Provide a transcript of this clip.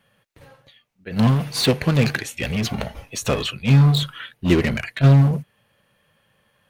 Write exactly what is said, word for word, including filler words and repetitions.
Benoit se opone al cristianismo, Estados Unidos, libre mercado.